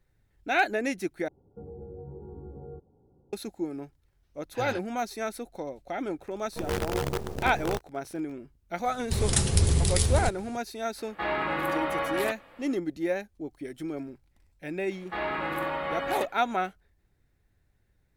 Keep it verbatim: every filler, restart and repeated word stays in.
Na n'ani gye kua sukuu no. Ɔtoa ne nhoma sua so kɔ Kwame Nkrumah suapɔn a ɛwɔ Kumase no mu. Ɛhɔ nso, ɔkɔtoa ne nhoma sua so gye nteteeɛ ne nimdeɛ wɔ kuadwuma mu. Ɛnɛ yi, Yapaw ama